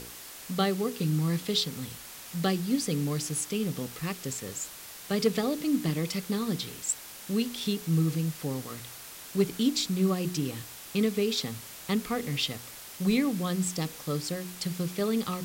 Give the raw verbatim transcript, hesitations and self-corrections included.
By working more efficiently, by using more sustainable practices, by developing better technologies, we keep moving forward. With each new idea, innovation, and partnership, we're one step closer to fulfilling our